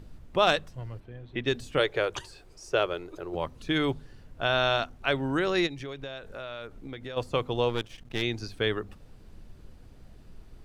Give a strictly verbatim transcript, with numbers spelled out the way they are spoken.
But he did strike out seven and walk two. Uh, I really enjoyed that. Uh, Miguel Sokolovic gains his favorite